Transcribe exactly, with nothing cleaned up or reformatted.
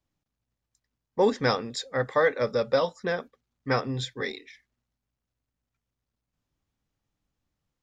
Both mountains are part of the Belknap Mountains range.